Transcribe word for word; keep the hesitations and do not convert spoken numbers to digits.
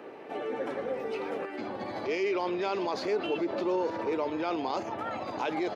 এই রমজান মাসের পবিত্র এই রমজান মাস আজকে